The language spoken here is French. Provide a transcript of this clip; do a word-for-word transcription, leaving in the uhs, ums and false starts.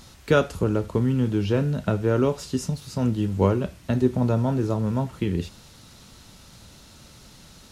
quatre La commune de Gênes avait alors six cent soixante-dix voiles, indépendamment des armements privés.